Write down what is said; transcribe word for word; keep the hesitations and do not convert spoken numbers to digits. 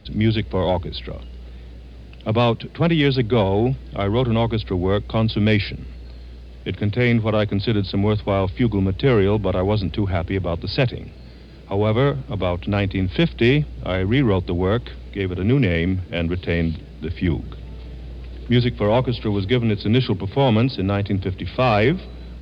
Music for orchestra. About twenty years ago, I wrote an orchestra work, Consummation. It contained what I considered some worthwhile fugal material, but I wasn't too happy about the setting. However, about nineteen fifty, I rewrote the work, gave it a new name, and retained the fugue. Music for orchestra was given its initial performance in nineteen fifty-five,